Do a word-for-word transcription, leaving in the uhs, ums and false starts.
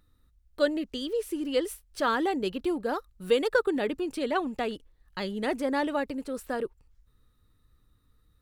కొన్ని TV serials చాలా నెగటివ్గా, వెనుకకు నడిపించేలా ఉంటాయి, అయినా జనాలు వాటిని చూస్తారు.